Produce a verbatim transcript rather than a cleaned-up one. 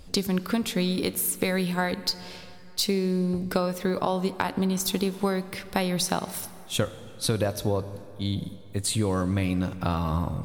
different country, it's very hard to go through all the administrative work by yourself. Sure. So that's what y- it's your main uh,